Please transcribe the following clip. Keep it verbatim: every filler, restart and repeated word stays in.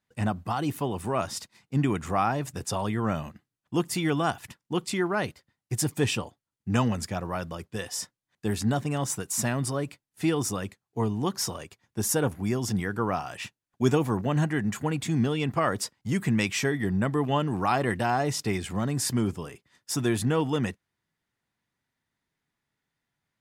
and a body full of rust into a drive that's all your own. Look to your left. Look to your right. It's official. No one's got a ride like this. There's nothing else that sounds like, feels like, or looks like the set of wheels in your garage. With over one hundred twenty-two million parts, you can make sure your number one ride or die stays running smoothly. So there's no limit.